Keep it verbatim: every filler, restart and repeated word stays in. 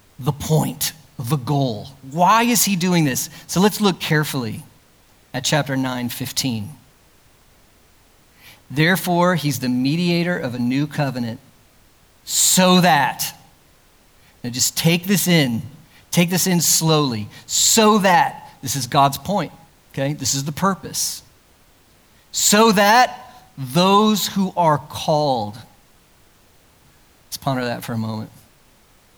the point, the goal. Why is he doing this? So let's look carefully at chapter nine fifteen. Therefore, he's the mediator of a new covenant, so that, now just take this in, take this in slowly, so that, this is God's point, okay? This is the purpose. So that those who are called, let's ponder that for a moment.